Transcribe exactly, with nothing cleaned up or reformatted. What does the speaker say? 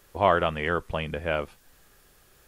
hard on the airplane to have